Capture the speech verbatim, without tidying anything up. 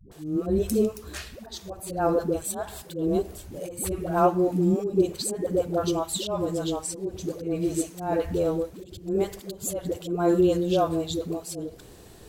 No litio, acho que pode ser algo a pensar futuramente. É sempre algo muito interessante até para os nossos jovens, os nossos adultos, poderem visitar aquele equipamento que estou certa que a maioria dos jovens do Conselho